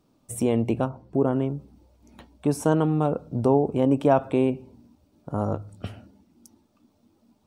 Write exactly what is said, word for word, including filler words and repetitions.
S C N T का पूरा name. Question number दो यानी कि आपके